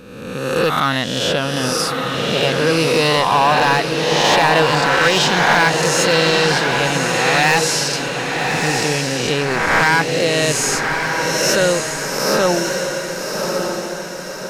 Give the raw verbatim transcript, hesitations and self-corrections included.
on it in the show notes. You get really good at all that shadow integration practices. You're getting rest. You're doing your daily practice. So, so